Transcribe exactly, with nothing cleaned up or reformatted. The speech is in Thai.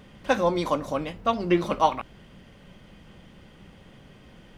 ถ้าเกิดว่ามีขนขนเนี่ยต้องดึงขนออกหน่อย